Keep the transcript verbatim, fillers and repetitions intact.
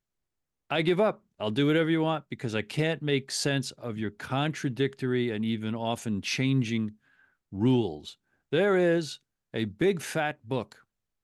I give up. I'll do whatever you want because I can't make sense of your contradictory and even often changing rules. There is a big fat book